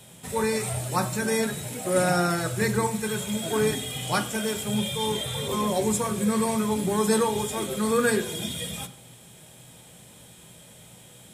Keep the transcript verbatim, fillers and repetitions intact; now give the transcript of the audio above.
করে বাচ্চাদের প্লেগ্রাউন্ড থেকে শুরু করে বাচ্চাদের সমস্ত অবসর বিনোদন এবং বড়দেরও অবসর বিনোদনের